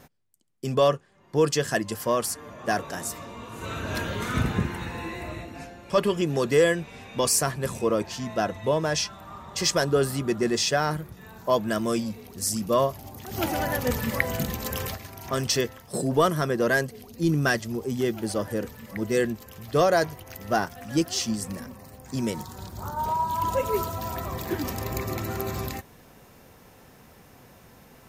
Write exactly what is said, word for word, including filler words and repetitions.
این بار برج خلیج فارس در قزوین. پاتوقی مدرن با صحن خوراکی بر بامش، چشماندازی به دل شهر، آبنمایی زیبا. آنچه خوبان همه دارند این مجموعه بظاهر مدرن دارد و یک چیز نه، ایمنی.